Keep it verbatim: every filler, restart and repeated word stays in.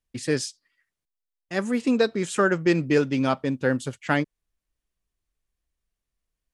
is everything that we've sort of been building up in terms of trying